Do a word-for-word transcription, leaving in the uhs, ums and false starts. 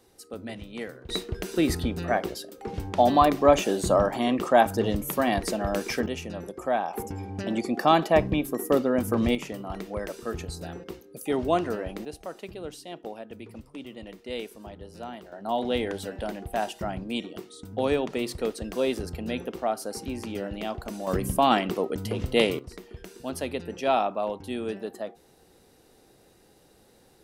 but many years. Please keep practicing. All my brushes are handcrafted in France and are a tradition of the craft, and you can contact me for further information on where to purchase them. If you're wondering, this particular sample had to be completed in a day for my designer, and all layers are done in fast-drying mediums. Oil, base coats, and glazes can make the process easier and the outcome more refined, but would take days. Once I get the job, I will do the tech